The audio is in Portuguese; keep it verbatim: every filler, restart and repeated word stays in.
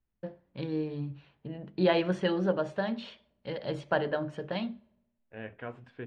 E, e aí você usa bastante esse paredão que você tem? É, casa de